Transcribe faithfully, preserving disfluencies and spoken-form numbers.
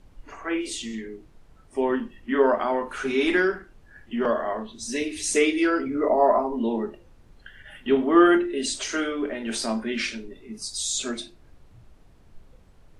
praise you, for you are our Creator, you are our Savior, you are our Lord. Your word is true and your salvation is certain.